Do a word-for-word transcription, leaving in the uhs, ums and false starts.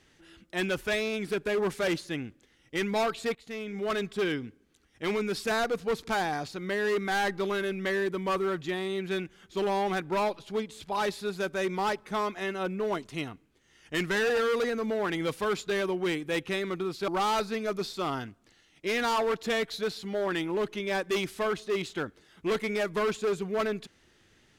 and the things that they were facing. In Mark sixteen, one and two, and when the Sabbath was past, Mary Magdalene and Mary the mother of James and Salome had brought sweet spices that they might come and anoint him. And very early in the morning, the first day of the week, they came unto the rising of the sun. In our text this morning, looking at the first Easter, looking at verses one and two,